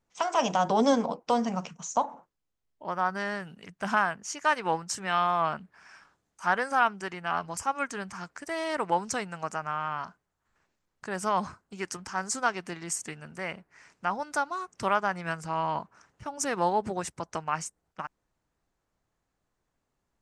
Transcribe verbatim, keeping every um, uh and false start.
상상이다. 너는 어떤 생각해봤어? 어, 나는 일단 시간이 멈추면 다른 사람들이나 뭐 사물들은 다 그대로 멈춰 있는 거잖아. 그래서 이게 좀 단순하게 들릴 수도 있는데, 나 혼자 막 돌아다니면서 평소에 먹어보고 싶었던 맛,